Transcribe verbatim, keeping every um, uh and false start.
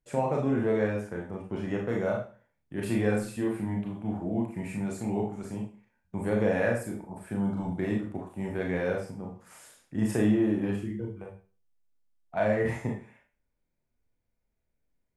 tinha uma locadora de V H S, cara. Então, tipo, eu cheguei a pegar. E eu cheguei a assistir o filme do, do Hulk, uns filmes assim loucos, assim, no V H S, o filme do Baby, Porquinho em V H S. Então, isso aí eu cheguei a ver. Aí,